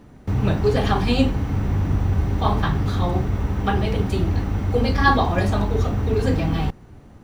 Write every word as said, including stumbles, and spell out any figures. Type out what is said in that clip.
เหมือนกูจะทำให้ความฝันของเขามันไม่เป็นจริงอ่ะกูไม่กล้าบอกเขาเลยซ้ำว่ากูกูรู้สึกยังไง